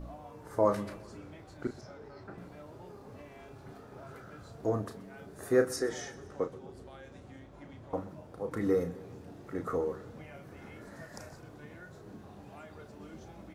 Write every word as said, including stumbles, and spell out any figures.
von und vierzig Prozent vom Propylenglykol.